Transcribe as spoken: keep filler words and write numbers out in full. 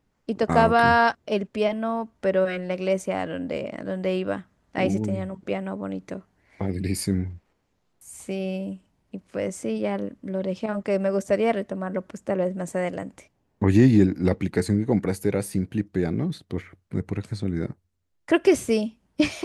Y Ah, ok. tocaba el piano, pero en la iglesia donde, a donde iba. Ahí sí Uy, tenían un piano bonito. padrísimo. Sí, y pues sí, ya l- lo dejé, aunque me gustaría retomarlo pues tal vez más adelante. Oye, ¿y el- la aplicación que compraste era Simply Pianos? Por, de pura casualidad. Creo que sí.